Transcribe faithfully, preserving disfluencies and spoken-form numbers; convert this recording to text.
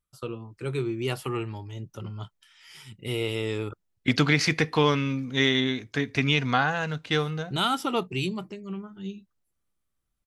solo, creo que vivía solo el momento nomás. Eh, ¿Y tú creciste con... Eh, te- tenía hermanos? ¿Qué onda? Nada, solo primos tengo nomás ahí.